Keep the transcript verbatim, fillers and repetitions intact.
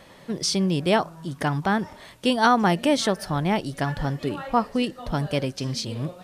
成立了义工班，今后卖继续带领义工团队发挥团结的精神。